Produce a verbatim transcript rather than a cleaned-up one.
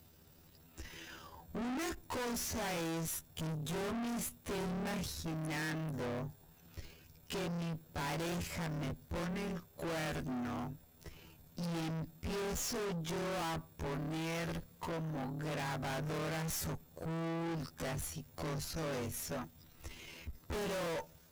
Una cosa es que yo me esté imaginando que mi pareja me pone el cuerno y empiezo yo a poner como grabadoras ocultas y cosas eso. Pero